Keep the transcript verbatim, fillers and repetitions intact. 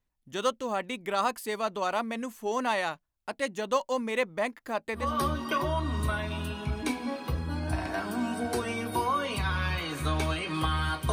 ਜਦੋਂ ਤੁਹਾਡੀ ਗ੍ਰਾਹਕ ਸੇਵਾ ਦੁਆਰਾ ਮੈਨੂੰ ਫ਼ੋਨ ਆਇਆ ਅਤੇ ਜਦੋਂ ਉਹ ਮੇਰੇ ਬੈਂਕ ਖਾਤੇ ਦੇ